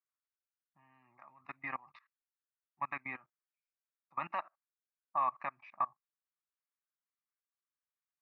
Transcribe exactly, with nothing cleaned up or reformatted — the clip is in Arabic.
إمم، لأ مدة كبيرة برضه، مدة كبيرة. طَب أنت آه كمّل، آه.